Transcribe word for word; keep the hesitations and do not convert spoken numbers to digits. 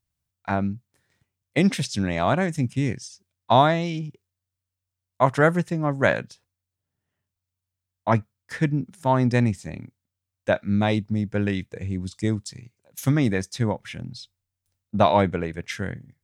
Um, interestingly, I don't think he is. I, after everything I read, I couldn't find anything that made me believe that he was guilty. For me, there's two options that I believe are true.